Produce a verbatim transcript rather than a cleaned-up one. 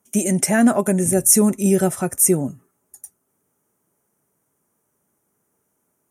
Die interne Organisation Ihrer Fraktion.